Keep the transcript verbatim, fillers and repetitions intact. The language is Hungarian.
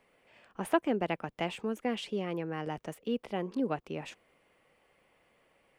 A szakemberek a testmozgás hiánya mellett az étrend nyugatias